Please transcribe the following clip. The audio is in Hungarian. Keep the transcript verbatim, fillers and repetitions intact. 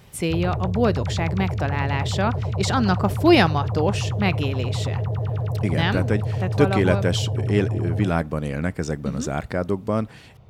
Célja a boldogság megtalálása, és annak a folyamatos megélése. Igen, nem? tehát egy tehát tökéletes valahol... él, világban élnek ezekben uh-huh. az árkádokban,